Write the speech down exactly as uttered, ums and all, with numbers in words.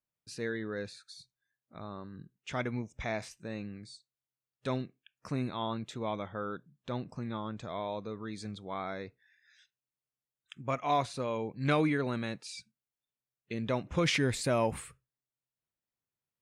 unnecessary risks. Um, try to move past things. Don't cling on to all the hurt. Don't cling on to all the reasons why. But also know your limits and don't push yourself